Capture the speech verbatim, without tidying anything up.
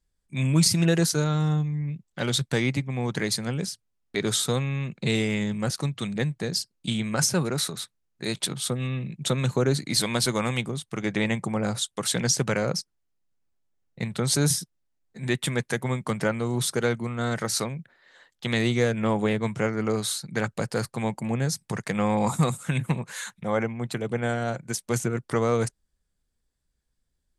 muy similares a, mm, a los espagueti como tradicionales, pero son eh, más contundentes y más sabrosos. De hecho, son, son mejores y son más económicos porque te vienen como las porciones separadas. Entonces, de hecho, me está como encontrando buscar alguna razón que me diga, no, voy a comprar de los, de las pastas como comunes porque no, no, no valen mucho la pena después de haber probado esto.